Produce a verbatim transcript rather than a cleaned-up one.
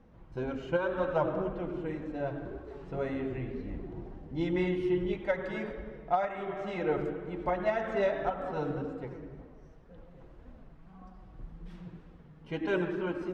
совершенно запутавшиеся в своей жизни, не имеющие никаких ориентиров и понятия о ценностях. четырнадцатого